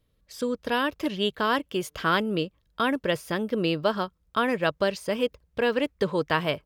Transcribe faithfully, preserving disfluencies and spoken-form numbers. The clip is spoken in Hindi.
सूत्रार्थ ऋकार के स्थान में अण् प्रसंग में वह अण् रपर सहित प्रवृत्त होता है।